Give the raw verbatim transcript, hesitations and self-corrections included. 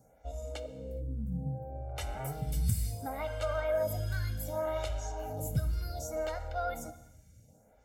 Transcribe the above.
My boy was a montage, slow motion love potion.